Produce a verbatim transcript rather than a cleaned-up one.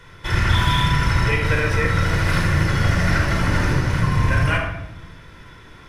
एक तरह से